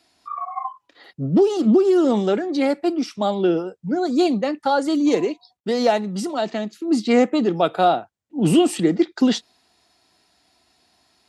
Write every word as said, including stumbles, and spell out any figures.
Bu, bu yığınların C H P düşmanlığını yeniden tazeleyerek ve yani bizim alternatifimiz C H P'dir bak ha. Uzun süredir Kılıç